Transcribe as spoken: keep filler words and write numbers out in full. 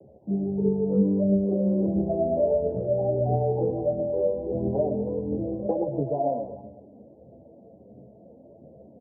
What was desire?